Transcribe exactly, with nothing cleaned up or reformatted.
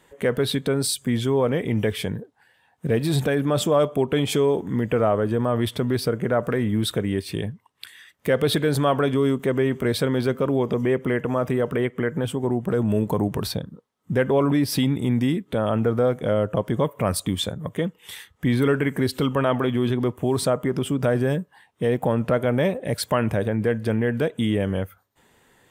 Capacitance, piezo અને induction. Resistance ટાઇપ્સમાં શું આવે? પોટેન્શિયોમીટર આવે, જેમાં વિસ્ટમ બેઝ સર્કિટ આપણે યુઝ કરીએ છીએ. કેપેસિટન્સમાં આપણે જોયું કે ભાઈ પ્રેશર મેજર કરવું હોય તો બે પ્લેટમાંથી આપણે એક પ્લેટને શું કરવું પડે? મૂવ કરવું પડશે. That all B scene in the under the topic of transducer. Okay, piezoelectric crystal પણ આપણે જોયું છે કે ભાઈ ફોર્સ આપીએ તો શું થાય છે? એ કોન્ટ્રાક્ટ અને એક્સપાન્ડ થાય છે, and that generate the E M F.